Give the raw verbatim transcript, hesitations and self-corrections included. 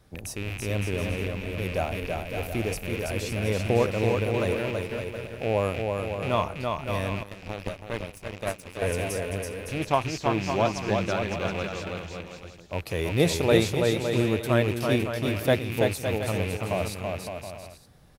pregnancy, the embryo may, may die, die, the fetus may die, she may abort a little bit later, later, or, or not, not, and that's very rare. Can you talk us through what's been done in that legislation? Okay, initially, we were trying to keep infected folks from coming across.